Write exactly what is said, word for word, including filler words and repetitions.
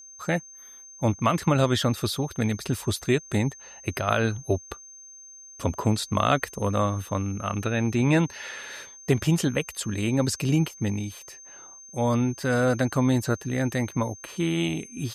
Und manchmal habe ich schon versucht, wenn ich ein bisschen frustriert bin, egal ob vom Kunstmarkt oder von anderen Dingen, den Pinsel wegzulegen, aber es gelingt mir nicht. Und äh, dann komme ich ins Atelier und denke mir, okay, ich